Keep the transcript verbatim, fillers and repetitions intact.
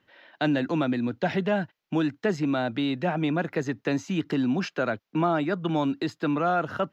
أن الأمم المتحدة ملتزمة بدعم مركز التنسيق المشترك، ما يضمن استمرار خط